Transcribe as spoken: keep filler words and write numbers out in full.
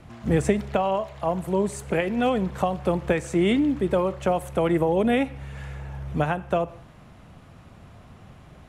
Wir sind hier am Fluss Brenno im Kanton Tessin, bei der Ortschaft Olivone. Wir haben hier